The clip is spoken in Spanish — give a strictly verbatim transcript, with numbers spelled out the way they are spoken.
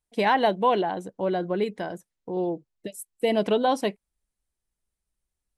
que ah, las bolas o las bolitas, o pues, en otros lados se